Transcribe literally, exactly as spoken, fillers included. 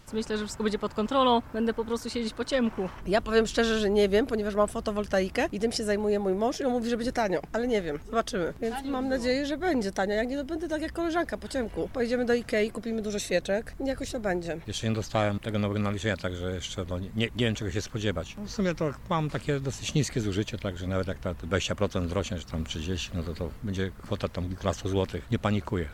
Myślę, że wszystko będzie pod kontrolą. Będę po prostu siedzieć po ciemku. Ja powiem szczerze, że nie wiem, ponieważ mam fotowoltaikę i tym się zajmuje mój mąż i on mówi, że będzie tanio. Ale nie wiem, zobaczymy. Więc tanio mam nadzieję, że będzie tanio. Jak nie, to będę tak jak koleżanka po ciemku. Pojedziemy do Ikei, kupimy dużo świeczek i jakoś to będzie. Jeszcze nie dostałem tego nowego naliczenia, także jeszcze no, nie, nie wiem czego się spodziewać. W sumie to mam takie dosyć niskie zużycie, także nawet jak ta dwadzieścia procent wzrośnie, czy tam trzydzieści procent, no to to będzie kwota tam kilkunastu złotych. Nie panikuję.